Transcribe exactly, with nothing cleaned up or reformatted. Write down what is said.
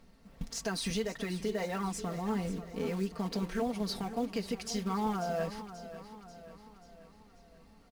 C'est un sujet d'actualité d'ailleurs en ce moment. Et, et oui, quand on plonge, on se rend compte qu'effectivement... Euh,